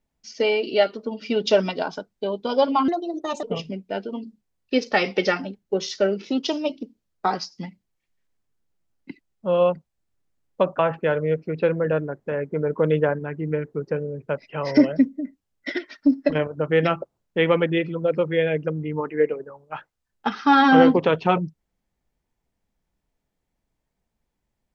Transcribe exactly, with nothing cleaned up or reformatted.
से या तो तुम फ्यूचर में जा सकते हो। तो अगर मान लो कि तुमको ऐसा कुछ मिलता है तो तुम किस टाइम पे जाने की कोशिश करोगे, फ्यूचर में कि पास्ट में? हाँ, पर काश यार, मुझे फ्यूचर में डर लगता है कि मेरे को नहीं जानना कि मेरे फ्यूचर में मेरे साथ क्या हुआ है। मैं मतलब फिर ना, एक बार मैं देख लूंगा तो फिर ना एकदम डिमोटिवेट हो जाऊंगा। अगर हाँ। कुछ अच्छा